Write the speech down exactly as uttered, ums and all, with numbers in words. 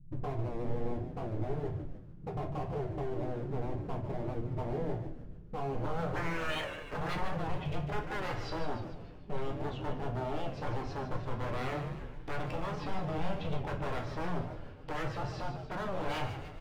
entre os contribuintes à Receita Federal para que nesse ambiente de cooperação possa se premiar